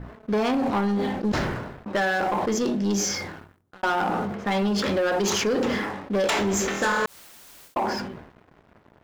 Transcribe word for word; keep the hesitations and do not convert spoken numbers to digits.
Then on the opposite this uh, signage and the rubbish chute, there is some box.